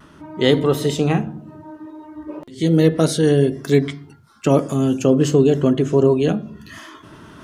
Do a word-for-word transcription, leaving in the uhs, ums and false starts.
यही प्रोसेसिंग है। देखिए मेरे पास क्रेडिट चौबीस हो गया, ट्वेंटी फोर हो गया।